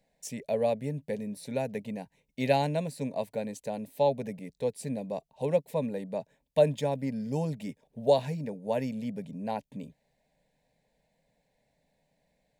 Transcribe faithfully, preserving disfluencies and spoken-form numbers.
ꯁꯤ Arabian ꯄꯦꯅꯤꯟꯁꯨꯂꯥꯗꯒꯤꯅ Iran ꯑꯃꯁꯨꯡ ꯑꯐꯒꯥꯅꯤꯁꯇꯥꯟ ꯐꯥꯎꯕꯗꯒꯤ ꯇꯣꯠꯁꯤꯟꯅꯕ ꯍꯧꯔꯛꯐꯝ ꯂꯩꯕ ꯄꯟꯖꯥꯕꯤ ꯂꯣꯜꯒꯤ ꯋꯥꯍꯩꯅ ꯋꯥꯔꯤ ꯂꯤꯕꯒꯤ ꯅꯥꯠꯅꯤ꯫